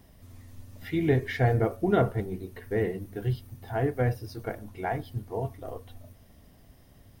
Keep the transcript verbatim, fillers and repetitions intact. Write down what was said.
Viele scheinbar unabhängige Quellen berichten teilweise sogar im gleichen Wortlaut.